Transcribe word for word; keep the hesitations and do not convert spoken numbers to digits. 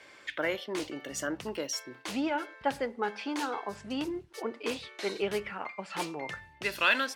sprechen mit interessanten Gästen. Wir, das sind Martina aus Wien und ich bin Erika aus Hamburg. Wir freuen uns,